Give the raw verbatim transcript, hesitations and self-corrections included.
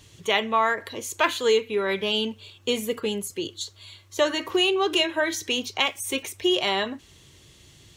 Denmark, especially if you are a Dane, is the Queen's speech. So the Queen will give her speech at six p m